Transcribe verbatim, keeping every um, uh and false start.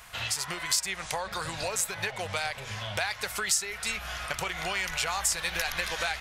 This is moving Steven Parker, who was the nickelback, back to free safety and putting William Johnson into that nickelback